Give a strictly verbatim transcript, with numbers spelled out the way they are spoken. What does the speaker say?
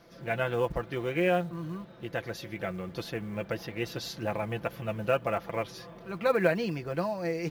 Ganás los dos partidos que quedan uh-huh. y estás clasificando. Entonces me parece que esa es la herramienta fundamental para aferrarse. Lo clave es lo anímico, ¿no? Eh,